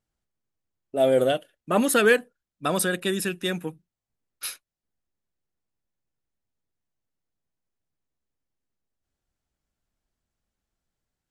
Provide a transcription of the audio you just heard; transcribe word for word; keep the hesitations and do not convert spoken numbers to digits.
la verdad. Vamos a ver, vamos a ver qué dice el tiempo.